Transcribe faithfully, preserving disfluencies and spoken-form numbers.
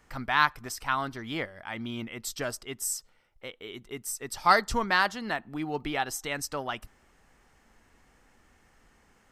come back this calendar year. I mean, it's just it's it, it's it's hard to imagine that we will be at a standstill like